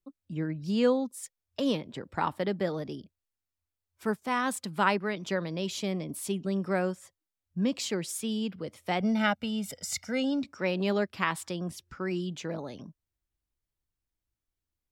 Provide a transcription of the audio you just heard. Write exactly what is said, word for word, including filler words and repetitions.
your yields, and your profitability. For fast, vibrant germination and seedling growth, mix your seed with Fed and Happy's screened granular castings pre-drilling.